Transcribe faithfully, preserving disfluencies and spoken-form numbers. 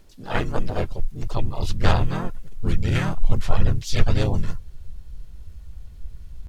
Die Einwanderergruppen kommen aus Ghana, Guinea und vor allem Sierra Leone.